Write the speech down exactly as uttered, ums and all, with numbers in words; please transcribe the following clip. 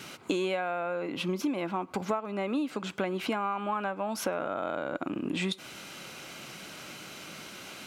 Et euh, je me dis, mais enfin, pour voir une amie, il faut que je planifie un mois en avance, euh, juste